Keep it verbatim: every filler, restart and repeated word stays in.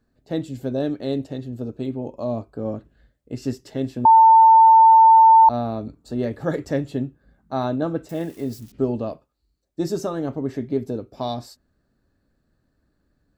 Tension for them and tension for the people. Oh, God. It's just tension. Um, so, yeah, great tension. Uh, number ten is build-up. This is something I probably should give to the past